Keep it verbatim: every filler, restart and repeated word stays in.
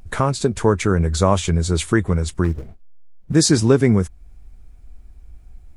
constant torture and exhaustion is as frequent as breathing. This is living with